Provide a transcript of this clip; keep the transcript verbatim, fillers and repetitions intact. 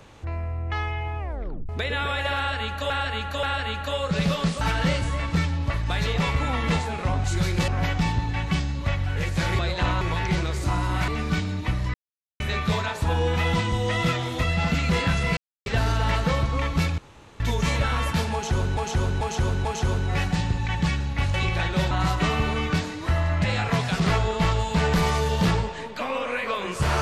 Ven a bailar y corre, y corre, y corre González. Bailemos juntos el rock y hoy no. Este ritmo bailamos que nos sale del corazón. Dirás cuidado, tú dirás como yo, pollo, pollo, pollo. Y calobado, ella rock and roll. Corre González.